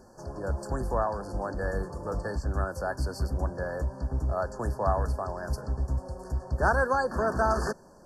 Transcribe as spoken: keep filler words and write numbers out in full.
You have twenty-four hours in one day, rotation, run its axis is one day, uh, twenty-four hours final answer. Got it right for a thousand.